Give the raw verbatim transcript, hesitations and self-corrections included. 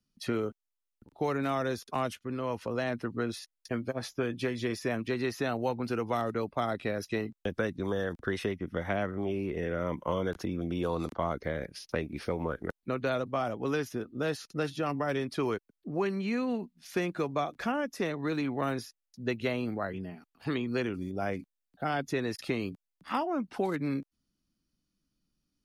to recording artist, entrepreneur, philanthropist, investor, J J Sam. J J Sam, welcome to the Viral Dope Podcast, King. Thank you, man. Appreciate you for having me, and I'm honored to even be on the podcast. Thank you so much, man. No doubt about it. Well, listen, let's let's jump right into it. When you think about content, really runs the game right now. I mean, literally, like content is king. How important